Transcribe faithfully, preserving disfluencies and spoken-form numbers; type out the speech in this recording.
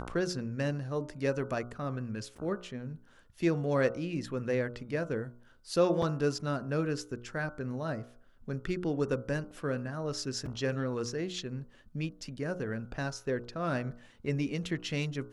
prison, men held together by common misfortune feel more at ease when they are together, so one does not notice the trap in life when people with a bent for analysis and generalization meet together and pass their time in the interchange of